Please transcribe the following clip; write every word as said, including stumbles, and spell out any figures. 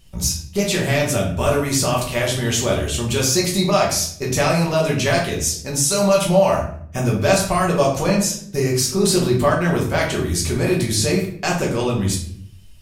Get your hands on buttery soft cashmere sweaters from just sixty bucks, Italian leather jackets, and so much more. And the best part about Quince, they exclusively partner with factories committed to safe, ethical, and responsible